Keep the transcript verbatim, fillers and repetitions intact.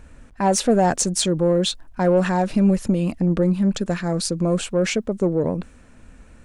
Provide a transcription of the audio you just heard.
"As for that," said Sir Bors, "I will have him with me, and bring him to the house of most worship of the world."